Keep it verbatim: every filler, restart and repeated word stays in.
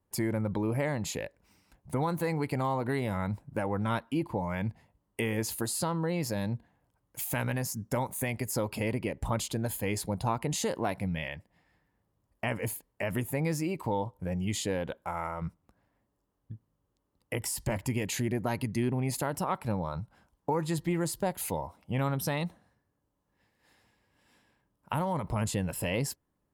dude and the blue hair and shit. The one thing we can all agree on that we're not equal in is, for some reason, feminists don't think it's okay to get punched in the face when talking shit like a man. If everything is equal, then you should um, expect to get treated like a dude when you start talking to one. Or just be respectful. You know what I'm saying? I don't want to punch you in the face.